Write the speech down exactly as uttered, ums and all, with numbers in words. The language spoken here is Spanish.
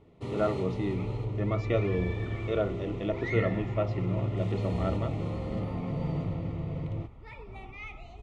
Era algo así demasiado, era, el, el acceso era muy fácil, ¿no? El acceso a un arma.